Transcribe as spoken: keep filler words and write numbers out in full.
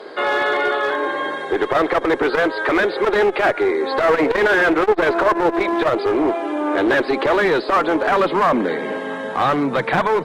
The DuPont Company presents Commencement in Khaki, starring Dana Andrews as Corporal Pete Johnson and Nancy Kelly as Sergeant Alice Romney on The Cavalcade.